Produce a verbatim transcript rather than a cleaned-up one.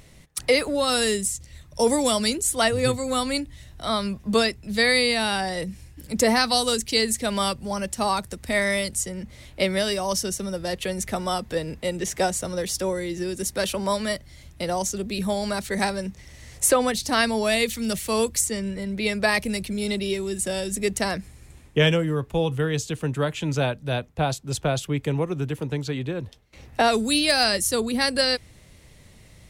It was overwhelming, slightly overwhelming, um, but very uh, to have all those kids come up, want to talk, the parents, and, and really also some of the veterans come up and, and discuss some of their stories. It was a special moment, and also to be home after having so much time away from the folks and, and being back in the community. It was, uh, it was a good time. Yeah, I know you were pulled various different directions at that past this past weekend. What are the different things that you did? Uh, we uh, so we had the